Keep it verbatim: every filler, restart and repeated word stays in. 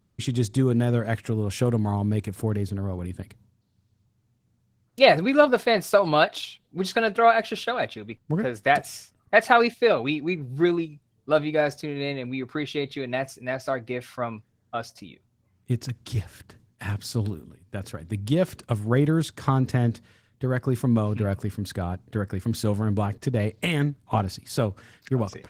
we should just do another extra little show tomorrow and make it four days in a row. What do you think? Yeah, we love the fans so much. We're just gonna throw an extra show at you because that's that's how we feel. We we really love you guys tuning in, and we appreciate you, and that's and that's our gift from us to you. It's a gift, absolutely. That's right. The gift of Raiders content directly from Mo, directly from Scott, directly from Silver and Black today, and Odyssey. So you're welcome.